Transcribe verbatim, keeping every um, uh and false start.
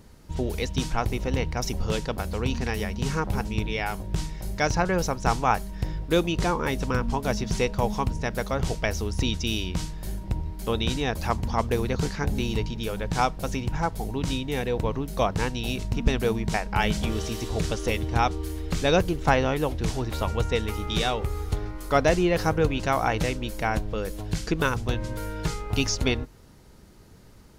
Full เอช ดี Plus Refresh Rate เก้าสิบ เฮิร์ตซ์ กับแบตเตอรี่ขนาดใหญ่ที่ ห้าพัน มิลลิแอมป์การชาร์จเร็ว สามสิบสาม วัตต์ Realme ไนน์ จะมาพร้อมกับชิปเซ็ต Qualcomm Snapdragon หกแปดศูนย์ โฟร์จี ตัวนี้เนี่ยทำความเร็วได้ค่อนข้างดีเลยทีเดียวนะครับประสิทธิภาพของรุ่นนี้เนี่ยเร็วกว่ารุ่นก่อนหน้านี้ที่เป็น Realme แปด ไอ อยู่ สี่สิบหกเปอร์เซ็นต์ ครับแล้วก็กินไฟน้อยลงถึง หกสิบสองเปอร์เซ็นต์ เลยทีเดียวก่อนหน้านี้นะครับ Realme ไนน์ ได้มีการเปิดขึ้นมาบน Geekbench